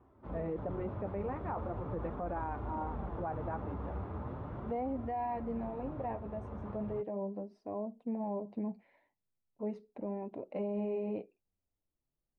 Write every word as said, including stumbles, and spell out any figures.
É, também fica bem legal para você decorar a toalha da vida. Verdade, não lembrava dessas bandeirolas. Ótimo, ótimo. Pois pronto. É,